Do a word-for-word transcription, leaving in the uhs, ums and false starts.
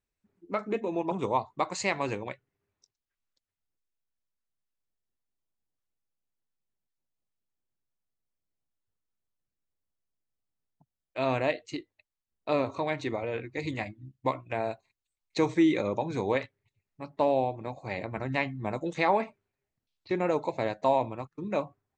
Bác biết bộ môn bóng rổ không? Bác có xem bao giờ không ạ? Ờ đấy, chị ờ không, em chỉ bảo là cái hình ảnh bọn à, châu Phi ở bóng rổ ấy, nó to mà nó khỏe mà nó nhanh mà nó cũng khéo ấy, chứ nó đâu có phải là to mà nó cứng đâu.